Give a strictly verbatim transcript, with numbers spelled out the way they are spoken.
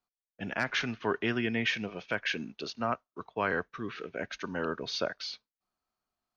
An action for alienation of affection does not require proof of extramarital sex.